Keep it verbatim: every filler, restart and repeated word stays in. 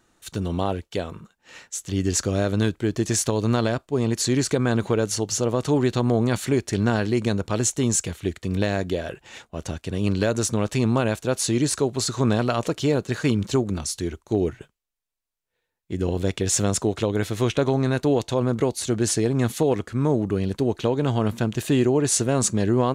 luften och marken. Strider ska även utbrutit i staden Aleppo och enligt syriska människorättsobservatoriet har många flytt till närliggande palestinska flyktingläger. Och attackerna inleddes några timmar efter att syriska oppositionella attackerat regimtrogna styrkor. Idag väcker svenska åklagare för första gången ett åtal med brottsrubriceringen folkmord och enligt åklagarna har en femtiofyraårig svensk med Rwanda